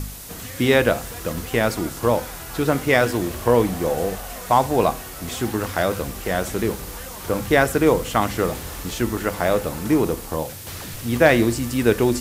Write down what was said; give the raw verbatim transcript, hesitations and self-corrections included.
憋着等 P S 五 Pro， 就算 P S 五 Pro 有发布了，你是不是还要等 P S 六？ 等 P S 六 上市了，你是不是还要等六的 Pro？ 一代游戏机的周期